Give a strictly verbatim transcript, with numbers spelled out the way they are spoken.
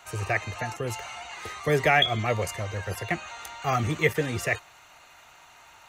This is attack and defense for his for his guy. Um, my voice cut out there for a second. Um, he infinitely sec